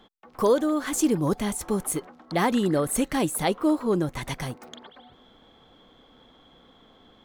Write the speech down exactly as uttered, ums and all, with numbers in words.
公道を走るモータースポーツラリーの世界最高峰の戦い。